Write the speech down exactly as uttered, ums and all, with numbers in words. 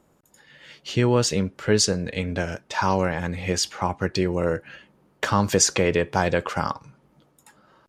He was imprisoned in the Tower and his property were confiscated by the crown.